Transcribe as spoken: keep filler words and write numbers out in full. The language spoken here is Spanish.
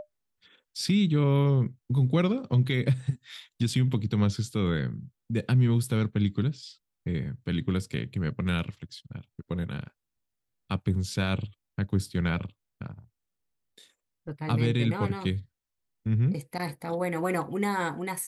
Sí, yo concuerdo, aunque yo soy un poquito más esto de, de- a mí me gusta ver películas, eh, películas que, que me ponen a reflexionar, me ponen a, a pensar, a cuestionar, a, a ver Totalmente, el no, no. porqué. Ujú. Está, está bueno. Bueno, una, una